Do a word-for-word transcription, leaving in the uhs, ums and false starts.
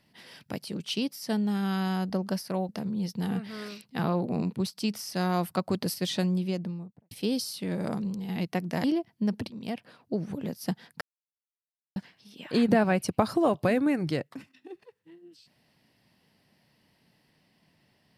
пойти учиться на долгосрок, там, не знаю, угу. пуститься в какую-то совершенно неведомую профессию и так далее. Или, например, уволиться. Я. И давайте похлопаем Инге.